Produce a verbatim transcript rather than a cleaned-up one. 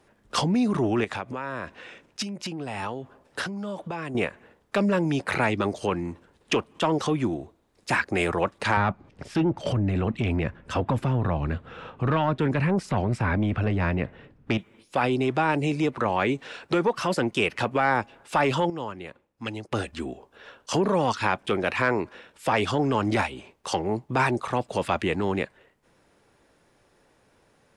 เขาไม่รู้เลยครับว่าจริงๆแล้วข้างนอกบ้านเนี่ยกำลังมีใครบางคนจดจ้องเขาอยู่จากในรถครับซึ่งคนในรถเองเนี่ยเขาก็เฝ้ารอนะรอจนกระทั่งสองสามีภรรยาเนี่ยปิดไฟในบ้านให้เรียบร้อยโดยพวกเขาสังเกตครับว่าไฟห้องนอนเนี่ยมันยังเปิดอยู่เขารอครับจนกระทั่งไฟห้องนอนใหญ่ของบ้านครอบครัวฟาเบียโนเนี่ย